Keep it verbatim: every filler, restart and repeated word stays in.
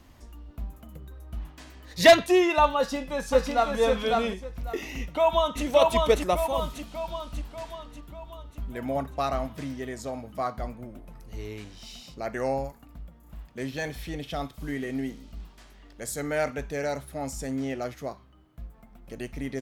Gentil, la machine te souhaite la bienvenue. Comment tu vas, tu pètes la forme. Le monde part en vrille et les hommes vaguent en goût. Hey. Là dehors, les jeunes filles ne chantent plus les nuits. Les semeurs de terreur font saigner la joie. Que des cris de